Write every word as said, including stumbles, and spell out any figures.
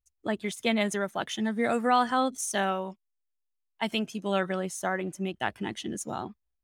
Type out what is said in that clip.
like your skin is a reflection of your overall health. So I think people are really starting to make that connection as well.